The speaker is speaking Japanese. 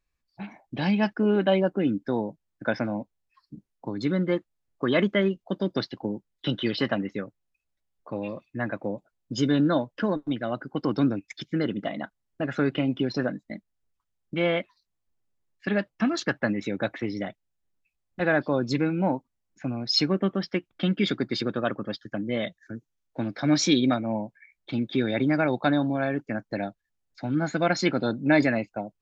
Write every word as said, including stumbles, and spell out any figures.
大学、大学院と、だからその、こう自分でこうやりたいこととしてこう研究をしてたんですよ。こう、なんかこう、自分の興味が湧くことをどんどん突き詰めるみたいな、なんかそういう研究をしてたんですね。で、それが楽しかったんですよ、学生時代。だからこう自分も、その仕事として研究職って仕事があることをしてたんで、そのこの楽しい今の研究をやりながらお金をもらえるってなったら、そんな素晴らしいことはないじゃないですか。